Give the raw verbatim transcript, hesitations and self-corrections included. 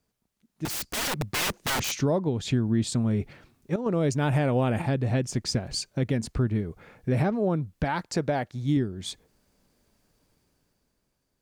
despite both their struggles here recently, Illinois has not had a lot of head-to-head success against Purdue. They haven't won back-to-back years